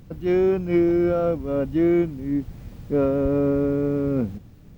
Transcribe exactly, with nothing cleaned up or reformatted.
Dieu ne va Dieu ne